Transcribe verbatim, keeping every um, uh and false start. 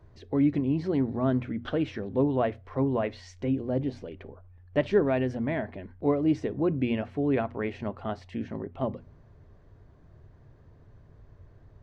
or you can easily run to replace your low-life, pro-life state legislator. That's your right as an American, or at least it would be in a fully operational constitutional republic.